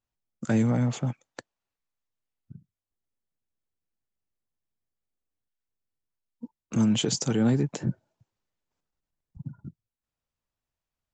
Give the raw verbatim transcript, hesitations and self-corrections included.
ايوه ايوه فاهم. مانشستر يونايتد.